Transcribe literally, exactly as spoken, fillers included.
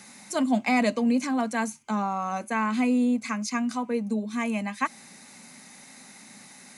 ส่วนของแอร์เดี๋ยวตรงนี้ทางเราจะเอ่อจะให้ทางช่างเข้าไปดูให้อะนะคะ